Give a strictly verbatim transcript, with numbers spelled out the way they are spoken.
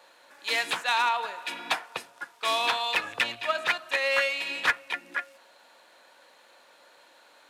Yes, I will, 'cause it was the day